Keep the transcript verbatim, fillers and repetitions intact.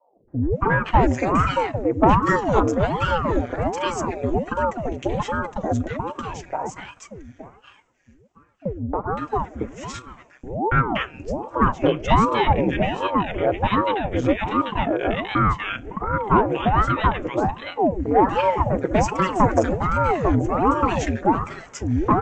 Transcription site. Manchester, Indonesia, the best place for example for information about that.